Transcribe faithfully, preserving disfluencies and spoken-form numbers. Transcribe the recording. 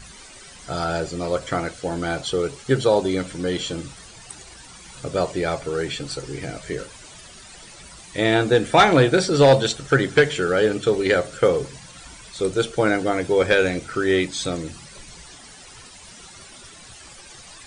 uh, as an electronic format, so it gives all the information about the operations that we have here. And then finally, this is all just a pretty picture, right, until we have code. So at this point I'm going to go ahead and create some